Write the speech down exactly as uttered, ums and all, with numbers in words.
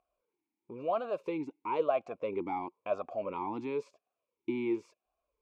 one of the things I like to think about as a pulmonologist is